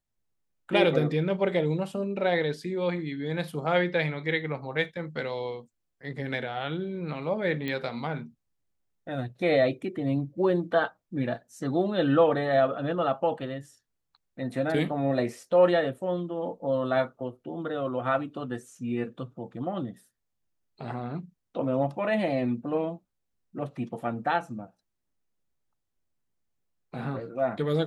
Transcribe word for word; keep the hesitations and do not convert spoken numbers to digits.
Sí, Claro, te pero entiendo porque algunos son reagresivos y viven en sus hábitats y no quiere que los molesten, pero en general no lo vería tan mal. bueno, es que hay que tener en cuenta, mira, según el lore, a- al menos la Pokédex, mencionan ¿Sí? como la historia de fondo o la costumbre o los hábitos de ciertos Pokémones. Ajá. Tomemos, por ejemplo, los tipos fantasmas, Ajá. ¿Qué verdad? pasa